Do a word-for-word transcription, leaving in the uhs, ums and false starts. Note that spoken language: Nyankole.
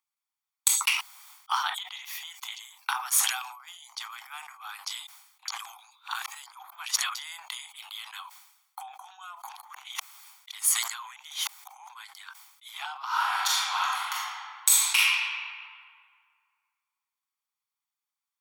Aha Eid abasiramu bingi banywani banje oku barikyagende ndienda konka omwaka oguri esenyawe niyo kumanya yaba